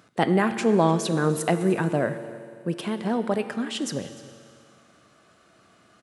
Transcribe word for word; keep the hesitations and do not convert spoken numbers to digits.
that natural law surmounts every other, we can't help what it clashes with.